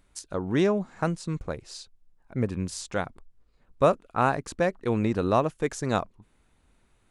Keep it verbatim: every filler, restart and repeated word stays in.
It's a real handsome place, admitted Missus Strap, but I expect it will need a lot of fixing up.